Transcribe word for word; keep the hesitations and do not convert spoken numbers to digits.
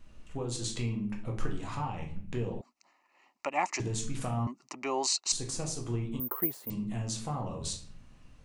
was esteemed a pretty high bill. But after this, we found the bills successively increasing as follows.